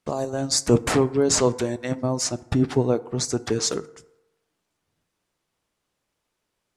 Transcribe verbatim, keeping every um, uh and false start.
Silence the progress of the animals and people across the desert.